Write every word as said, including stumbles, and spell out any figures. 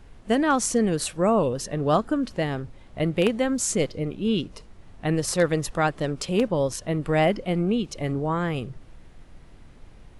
Then Alcinous rose and welcomed them, and bade them sit and eat. And the servants brought them tables, and bread, and meat, and wine.